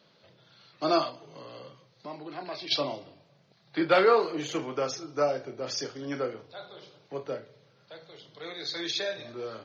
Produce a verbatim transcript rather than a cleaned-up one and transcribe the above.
Mana ben bugün hammasini ishdan oldim. Ты довел Юсупу до, до, до всех или не довел? Так точно. Вот так. Так точно. Провели совещание. Да.